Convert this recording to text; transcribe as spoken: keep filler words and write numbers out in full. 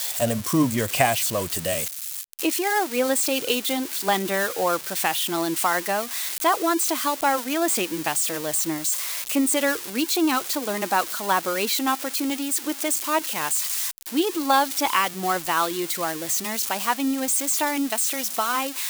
and improve your cash flow today. If you're a real estate agent, lender, or professional in Fargo that wants to help our real estate investor listeners, consider reaching out to learn about collaboration opportunities with this podcast. We'd love to add more value to our listeners by having you assist our investors buy,